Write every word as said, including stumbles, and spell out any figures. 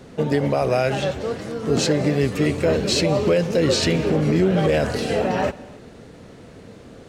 De embalagem, isso significa cinquenta e cinco mil metros.